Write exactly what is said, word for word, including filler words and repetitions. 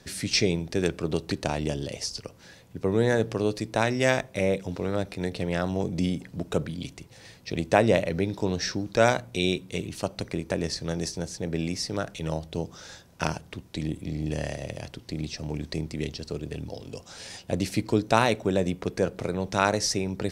efficiente del prodotto Italia all'estero. Il problema del prodotto Italia è un problema che noi chiamiamo di bookability, cioè l'Italia è ben conosciuta e, e il fatto che l'Italia sia una destinazione bellissima è noto a tutti, il, a tutti diciamo, gli utenti viaggiatori del mondo. La difficoltà è quella di poter prenotare sempre